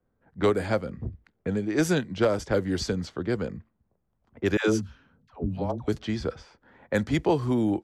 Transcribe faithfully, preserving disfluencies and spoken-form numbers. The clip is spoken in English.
go to heaven. And it isn't just have your sins forgiven. It is to walk with Jesus. And people who